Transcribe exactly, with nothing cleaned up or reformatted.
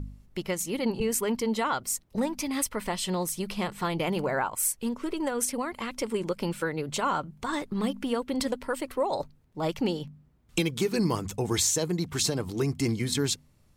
Because you didn't use LinkedIn Jobs. LinkedIn has professionals you can't find anywhere else, including those who aren't actively looking for a new job, but might be open to the perfect role, like me. In a given month, over seventy percent of LinkedIn users